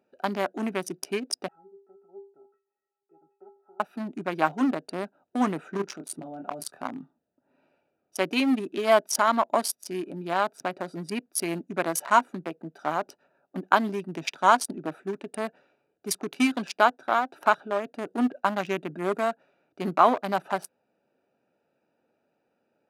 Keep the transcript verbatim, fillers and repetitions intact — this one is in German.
an der Universität der Hansestadt Rostock, deren Stadthafen über Jahrhunderte ohne Flutschutzmauern auskam. Seitdem die eher zahme Ostsee im Jahr zweitausendsiebzehn über das Hafenbecken trat und anliegende Straßen überflutete, diskutieren Stadtrat, Fachleute und engagierte Bürger den Bau einer fast